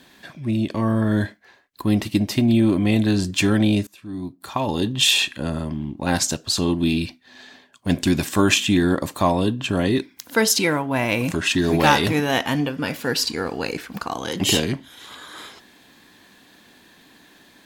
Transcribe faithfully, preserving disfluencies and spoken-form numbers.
We are going to continue Amanda's journey through college. Um, last episode, we went through the first year of college, right? First year away. First year we away. We got through the end of my first year away from college. Okay.